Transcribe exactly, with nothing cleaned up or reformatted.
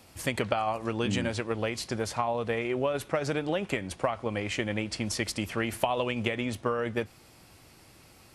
think about religion as it relates to this holiday, it was President Lincoln's proclamation in eighteen sixty-three following Gettysburg that